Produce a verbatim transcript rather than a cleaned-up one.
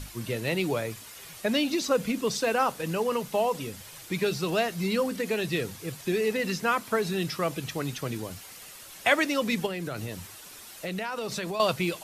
again anyway. And then you just let people set up, and no one will fault you. Because the let, you know what they're going to do? If, the, if it is not President Trump in twenty twenty-one, everything will be blamed on him. And now they'll say, well, if he